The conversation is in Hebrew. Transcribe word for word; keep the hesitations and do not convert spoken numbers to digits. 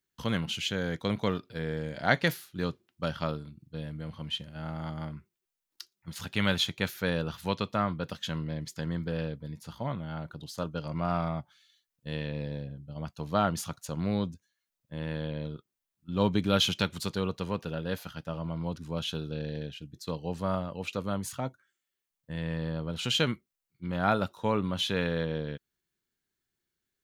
נכון, אני חושב שקודם כל היה כיף להיות בהיכל ביום חמישי, היה המשחקים האלה שכיף לחוות אותם, בטח כשהם מסתיימים בניצחון, היה כדורסל ברמה, ברמה טובה, משחק צמוד, לא בגלל ששתי הקבוצות היו לא טובות, אלא להפך, הייתה רמה מאוד גבוהה של, של ביצוע רוב, רוב שלבי המשחק, אבל אני חושב שמעל הכל מה ש...